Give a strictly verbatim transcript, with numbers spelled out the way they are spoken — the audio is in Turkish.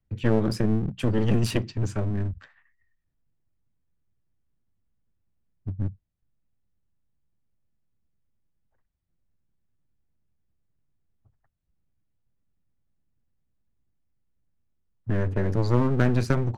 Ki o senin çok ilgini çekeceğini sanmıyorum. Hı hı. Evet evet, o zaman bence sen bu